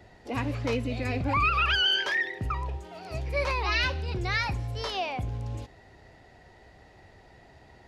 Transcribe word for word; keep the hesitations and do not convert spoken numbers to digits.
Dad, a crazy driver. I cannot see it.